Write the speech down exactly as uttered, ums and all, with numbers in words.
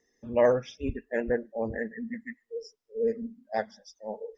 largely dependent on an individual's ability to access knowledge.